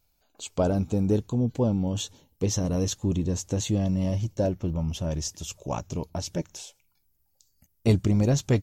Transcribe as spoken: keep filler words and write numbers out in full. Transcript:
Para entender cómo podemos empezar a descubrir esta ciudadanía digital, pues vamos a ver estos cuatro aspectos. El primer aspecto